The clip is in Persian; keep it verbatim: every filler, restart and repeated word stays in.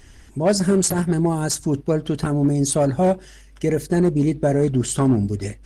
باز هم سهم ما از فوتبال تو تمام این سالها گرفتن بلیت برای دوستامون بوده.